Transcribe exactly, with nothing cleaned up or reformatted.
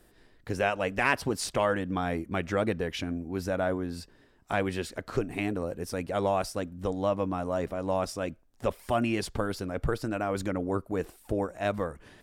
Cause that like, that's what started my, my drug addiction was that I was, I was just, I couldn't handle it. It's like, I lost like the love of my life. I lost like the funniest person, the person that I was going to work with forever.